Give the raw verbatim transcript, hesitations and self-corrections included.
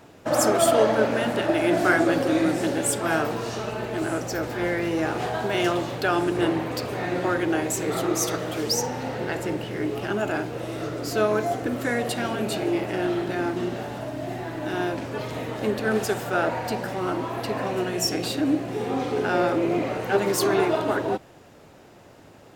Social movement and the environmental movement as well. You know, it's a very uh, male-dominant organization structures, I think, here in Canada. So it's been very challenging, and um, uh, in terms of uh, decolon decolonization, um, I think it's really important.